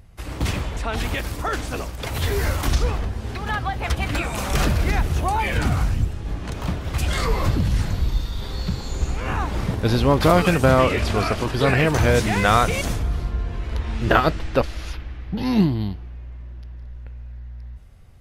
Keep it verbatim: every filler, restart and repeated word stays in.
Time to get personal! Do not let him hit you! Yeah, try it! This is what I'm talking about. It's supposed to focus on Hammerhead, not... Not the... F mm.